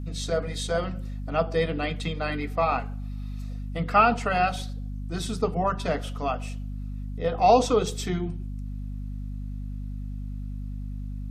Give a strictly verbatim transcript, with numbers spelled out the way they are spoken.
nineteen seventy-seven and updated nineteen ninety-five. In contrast, this is the Vortex clutch. It also has two